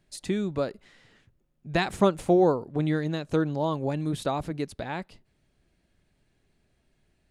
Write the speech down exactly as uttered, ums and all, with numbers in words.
too, but that front four, when you're in that third and long, when Mustafa gets back,